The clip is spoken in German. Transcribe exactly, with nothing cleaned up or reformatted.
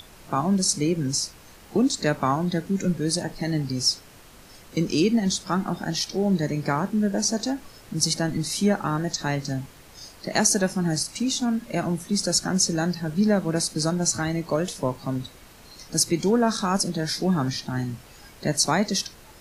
Baum des Lebens und der Baum, der Gut und Böse erkennen ließ. In Eden entsprang auch ein Strom, der den Garten bewässerte und sich dann in vier Arme teilte. Der erste davon heißt Pishon, er umfließt das ganze Land Havila, wo das besonders reine Gold vorkommt, das Bedolachat und der Shohamstein. Der zweite